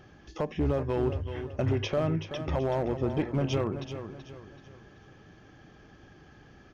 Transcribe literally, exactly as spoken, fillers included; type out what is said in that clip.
popular vote and returned to power with a big majority.